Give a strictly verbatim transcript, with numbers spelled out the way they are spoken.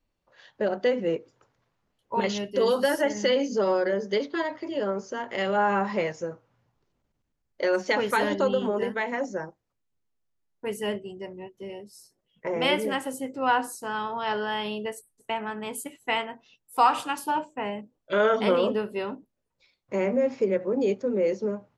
pela T V. Oh, Mas meu Deus do todas as céu. seis horas, desde que eu era criança, ela reza. Ela se Coisa afasta de todo mundo linda. e vai rezar. Coisa linda, meu Deus. É, Mesmo minha- nessa situação, ela ainda permanece fé, na- forte na sua fé. É Aham. lindo, viu? É, minha filha, é bonito mesmo.